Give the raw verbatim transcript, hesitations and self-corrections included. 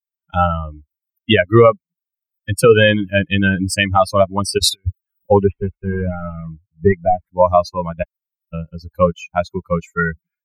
Um, yeah, grew up until then in, a, in the same household. I have one sister, older sister, um, big basketball household. My dad uh, as a coach, high school coach for